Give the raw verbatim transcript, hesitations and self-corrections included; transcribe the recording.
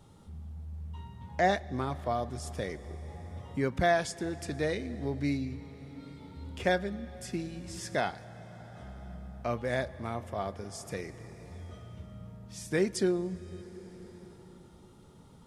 At my Father's table. Your pastor today will be Kevin T. Scott of At My Father's Table. Stay tuned.